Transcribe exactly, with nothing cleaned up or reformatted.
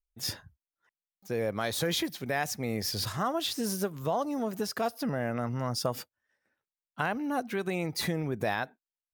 the, my associates would ask me, he says, how much is the volume of this customer? And I'm myself, I'm not really in tune with that.